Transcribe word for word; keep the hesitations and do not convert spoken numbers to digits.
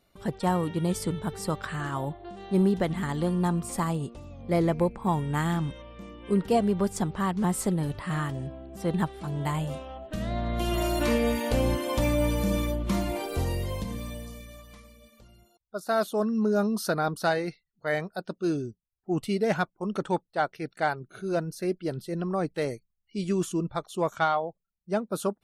เขาเจ้าอยู่ในศูนย์พักชั่วคราวยังมีปัญหาเรื่องน้ำใส้และระบบห้องน้ำอุ่นแก้มีบทสัมภาษณ์มาเสนอทานเชิญรับฟังได้ประชาชนเมืองสนามไซแขวงอัตตปือผู้ที่ได้รับผลกระทบจากเหตุการณ์เขื่อนเซเปียนเซนน้ำน้อยแตกที่อยู่ศูนย์พักชั่วคราวยังประสบ